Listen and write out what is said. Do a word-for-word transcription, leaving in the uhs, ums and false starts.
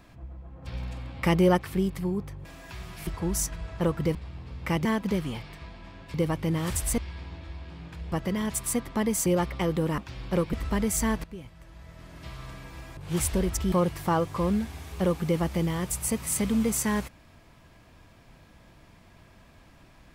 Cadillac Fleetwood, Ficus, rok dev... Kadát devět. devatenáct set... devatenáct set padesát Eldora, rok padesát pět. Historický Ford Falcon, rok devatenáct set sedmdesát.